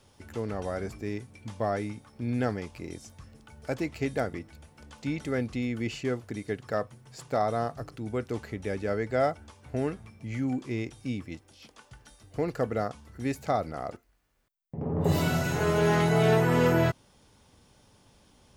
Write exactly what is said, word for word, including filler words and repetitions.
Corona virus ਦੇ ਬਾਈ ਨਵੇਂ case. ਅਤੇ ਖੇਡਾਂ ਵਿੱਚ ਟੀ ਟਵੈਂਟੀ ਵਿਸ਼ਵ ਕ੍ਰਿਕਟ ਕੱਪ ਸਤਾਰਾਂ ਅਕਤੂਬਰ ਤੋਂ ਖੇਡਿਆ ਜਾਵੇਗਾ, ਹੁਣ ਯੂ ਏ ਈ ਵਿੱਚ। ਹੁਣ ਖਬਰਾਂ ਵਿਸਥਾਰ ਨਾਲ।